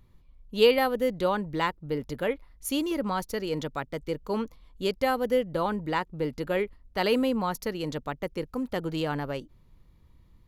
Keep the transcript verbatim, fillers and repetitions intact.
ஏழாவது Don black பெல்ட்டுகள் senior master என்ற பட்டத்திற்கும், எட்டாவது டான் பிளாக் பெல்ட்டுகள் தலைமை மாஸ்டர் என்ற பட்டத்திற்கும் தகுதியானவை.